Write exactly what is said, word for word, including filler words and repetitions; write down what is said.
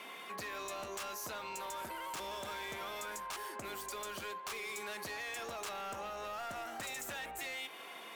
делала со мной. Ой-ой, ну что же ты наделала? Ты затеяла